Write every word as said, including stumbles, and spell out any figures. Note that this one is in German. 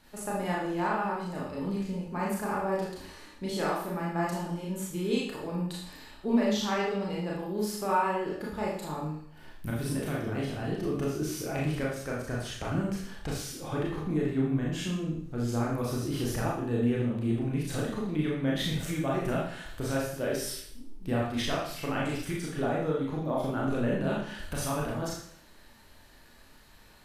Das war mehrere Jahre, habe ich in der Uniklinik Mainz gearbeitet, mich ja auch für meinen weiteren Lebensweg und Umentscheidungen in der Berufswahl geprägt haben. Na, wir sind etwa gleich alt und das ist eigentlich ganz, ganz, ganz spannend, dass heute gucken ja die jungen Menschen, weil sie sagen, was weiß ich, es gab in der näheren Umgebung nichts, heute gucken die jungen Menschen viel weiter. Das heißt, da ist ja die Stadt schon eigentlich viel zu klein, sondern die gucken auch in andere Länder. Das war aber damals